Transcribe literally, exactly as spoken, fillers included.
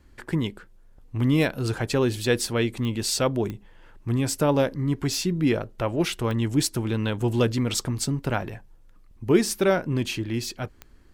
книг. Мне захотелось взять свои книги с собой. Мне стало не по себе от того, что они выставлены во Владимирском Централе. Быстро начались от...